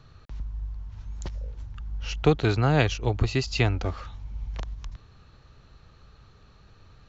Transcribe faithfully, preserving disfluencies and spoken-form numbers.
что ты знаешь об ассистентах